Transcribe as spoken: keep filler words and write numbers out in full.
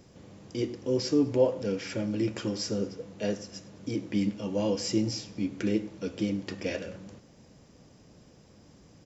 it also brought the family closer as it been a while since we played a game together